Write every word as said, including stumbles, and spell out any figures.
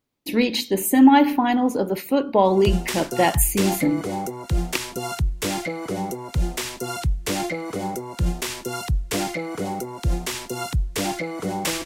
reached the semi-finals of the Football League Cup that season.